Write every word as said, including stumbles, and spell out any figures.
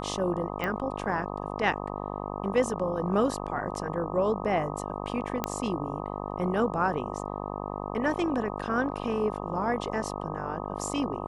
showed an ample tract of deck, invisible in most parts under rolled beds of putrid seaweed, and no bodies, and nothing but a concave, large esplanade of seaweed.